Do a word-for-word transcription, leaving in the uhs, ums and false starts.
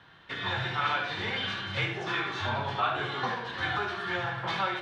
다 같이 에이즈 많이 이뻐주시면 감사하겠습니다.